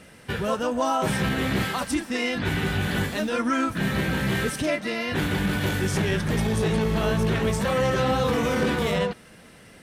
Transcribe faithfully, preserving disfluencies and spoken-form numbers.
Well, the walls are too thin, and the roof is caved in. This year's Christmas is a buzz, can we start it all over again?